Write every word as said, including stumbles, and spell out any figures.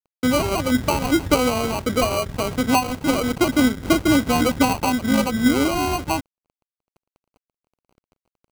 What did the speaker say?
We were having fun and singing at the dance place with Lois here in the kitchen. Kitchen is doing this now, and we had a beautiful